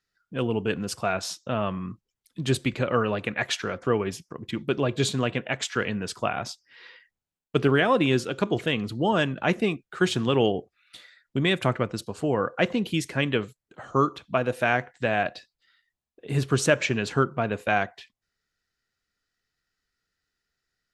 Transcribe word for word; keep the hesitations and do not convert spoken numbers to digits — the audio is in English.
a little bit in this class, um, just because, or like an extra throwaways probably too, but like just in like an extra in this class. But the reality is a couple things. One, I think Christian Little, we may have talked about this before. I think he's kind of hurt by the fact that his perception is hurt by the fact